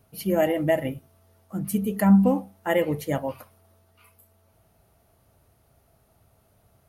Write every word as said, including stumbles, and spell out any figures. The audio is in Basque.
Misioaren berri, ontzitik kanpo are gutxiagok.